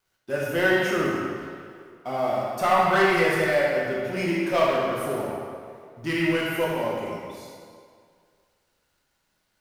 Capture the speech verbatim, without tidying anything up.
That's very true. Uh, Tom Brady has had a depleted cupboard before. Did he win football games?